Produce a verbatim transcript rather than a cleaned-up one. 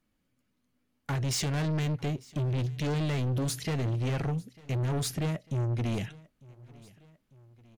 Adicionalmente, invirtió en la industria del hierro en Austria y Hungría.